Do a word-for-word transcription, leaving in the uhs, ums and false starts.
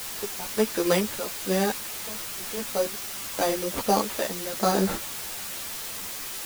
The Public Domain Software ist konstruiert, weil sie frei nutzbar und veränderbar ist.